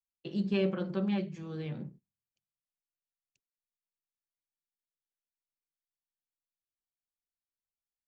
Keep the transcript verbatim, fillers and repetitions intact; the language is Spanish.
y que de pronto me ayuden.